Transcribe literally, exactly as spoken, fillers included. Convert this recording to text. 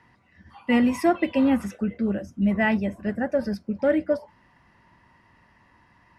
Realizó pequeñas esculturas, medallas, retratos escultóricos.